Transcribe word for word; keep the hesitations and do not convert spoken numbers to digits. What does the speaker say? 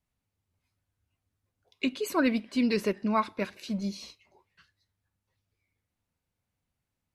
Et qui sont les victimes de cette noire perfidie?